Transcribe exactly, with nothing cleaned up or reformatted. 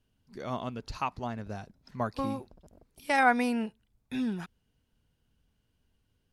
uh, on the top line of that marquee? Well, yeah, I mean,